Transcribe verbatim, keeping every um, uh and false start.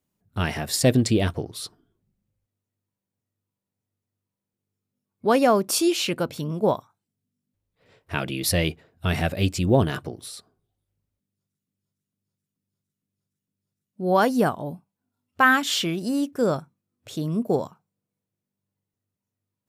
I have seventy apples. 我有七十个苹果。How do you say, I have eighty-one apples? 我有八十一个苹果。